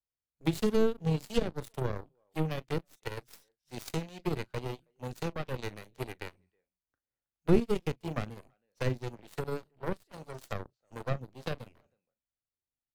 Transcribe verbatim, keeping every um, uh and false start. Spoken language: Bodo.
बिसोरो नैजि आगस्तआव इउनाइटेड स्टेट्स जिसेनि बेरेखायै मोनसे बादायलायनाय गेलेदों। बै रेकेट टीमानो जायजों बिसोरो लस एन्जेल्सआव मोगा-मोगि जादोंमोन।